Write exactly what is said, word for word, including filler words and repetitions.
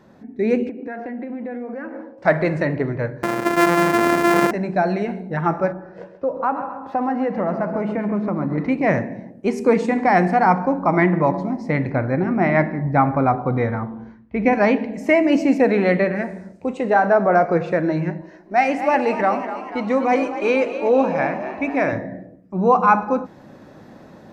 तो ये कितना सेंटीमीटर हो गया, थर्टीन सेंटीमीटर से निकाल लिए यहाँ पर। तो अब समझिए, थोड़ा सा क्वेश्चन को समझिए, ठीक है। इस क्वेश्चन का आंसर आपको कमेंट बॉक्स में सेंड कर देना, मैं एक एग्जांपल आपको दे रहा हूँ, ठीक है, राइट। सेम इसी से रिलेटेड है, कुछ ज़्यादा बड़ा क्वेश्चन नहीं है। मैं इस बार लिख रहा हूँ कि जो भाई ए ओ है, ठीक है, वो आपको